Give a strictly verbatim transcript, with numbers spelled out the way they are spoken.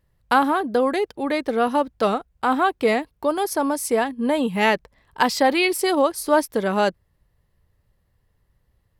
अहाँ दौड़ैत उड़ैत रहब तँ अहाँकेँ कोनो समस्या नहि होयत आ शरीर सेहो स्वस्थ रहत।